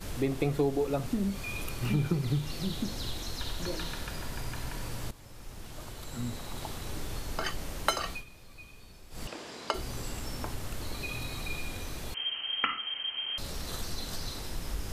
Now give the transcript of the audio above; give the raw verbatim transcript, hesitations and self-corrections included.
Binting subo lang.